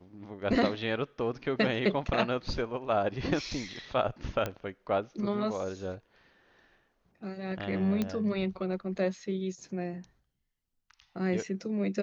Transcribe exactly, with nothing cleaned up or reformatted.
Vou gastar o dinheiro todo que eu É ganhei comprando outro verdade. celular. E assim, de fato, sabe? Foi quase tudo embora Nossa, já. caraca, é muito É, ruim quando acontece isso, né? Ai, eu, sinto muito.